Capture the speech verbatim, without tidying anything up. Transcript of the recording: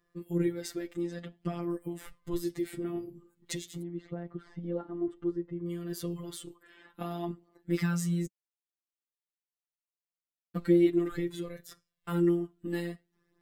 hovorí ve své knize The Power of Positive No, v češtině vyšla jako síla a moc pozitivního nesouhlasu. A vychází z takový jednoduchý vzorec. Ano, ne,